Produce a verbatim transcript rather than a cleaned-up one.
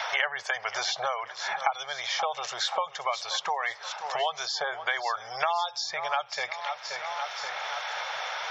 everything but this note. Out of the many shelters we spoke to about the story, the one that said they were not seeing an uptick